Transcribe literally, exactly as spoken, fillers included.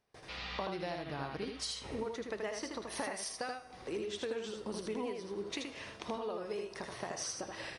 Olivera Gavrić. Uoči pedesetog festa, ili što još ozbiljnije zvuči, pola veka festa.